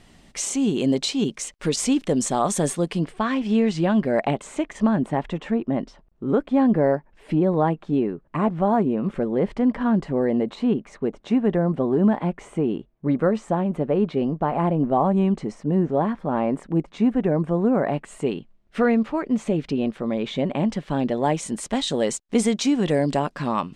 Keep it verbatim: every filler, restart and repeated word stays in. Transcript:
C in the cheeks perceived themselves as looking five years younger at six months after treatment. Look younger, feel like you. Add volume for lift and contour in the cheeks with Juvederm Voluma X C. Reverse signs of aging by adding volume to smooth laugh lines with Juvederm Volure X C. For important safety information and to find a licensed specialist, visit Juvederm dot com.